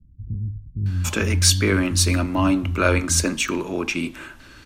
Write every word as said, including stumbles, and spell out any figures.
After experiencing a mind-blowing sensual orgy,